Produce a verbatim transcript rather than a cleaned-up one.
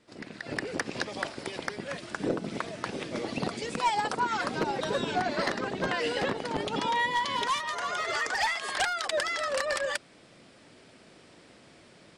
Ci sei la foto!